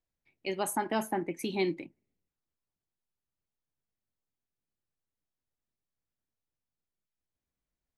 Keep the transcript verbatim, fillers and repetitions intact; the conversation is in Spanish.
Es bastante, bastante exigente.